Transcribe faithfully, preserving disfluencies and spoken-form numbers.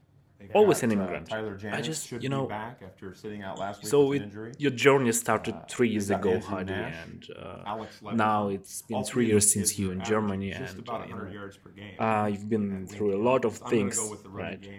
always an immigrant. Uh, Tyler Janis I just, should you know, be back after sitting out last week so with an injury. Your journey started uh, three years ago, Hadi, and uh, now it's been three years since you in Germany, and uh, you know, uh, you've been through a lot of things, right?